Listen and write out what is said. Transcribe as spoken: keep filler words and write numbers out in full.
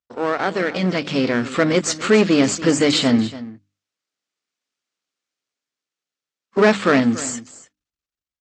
or other indicator from its previous position. Reference